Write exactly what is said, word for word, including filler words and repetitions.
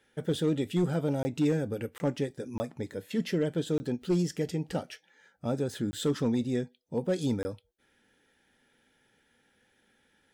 episode. If you have an idea about a project that might make a future episode, then please get in touch, either through social media or by email.